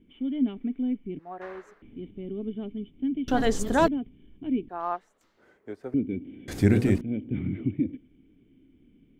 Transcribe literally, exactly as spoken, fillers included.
Šodien apmeklēju pirmo reizi. Iespēja robežās viņš centīsies šodien strādāt arī kā ārsts. Jūs saprotat?